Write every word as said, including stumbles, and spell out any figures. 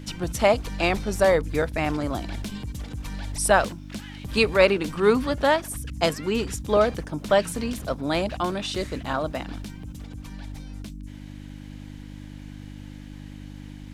to protect and preserve your family land. So, get ready to groove with us as we explore the complexities of land ownership in Alabama.